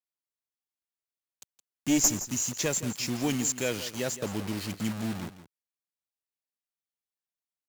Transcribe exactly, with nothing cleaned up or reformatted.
Песня, ты сейчас ничего не скажешь, я с тобой дружить не буду.